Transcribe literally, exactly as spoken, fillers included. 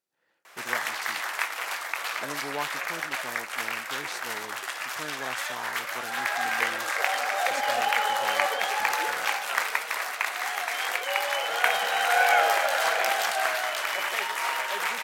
with rotten teeth. I remember walking towards McDonald's man very slowly, comparing what I saw with what I knew from the news, despite the whole experience.